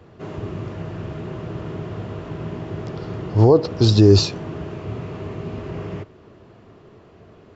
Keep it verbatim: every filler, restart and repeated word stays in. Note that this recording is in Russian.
Вот здесь